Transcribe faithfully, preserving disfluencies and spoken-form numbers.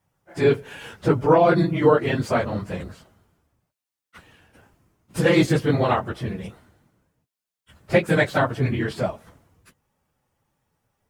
to broaden your insight on things. Today's just been one opportunity. Take the next opportunity yourself.